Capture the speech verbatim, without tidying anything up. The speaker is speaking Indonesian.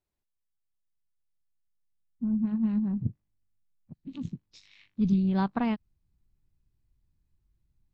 Mhm. Jadi lapar ya.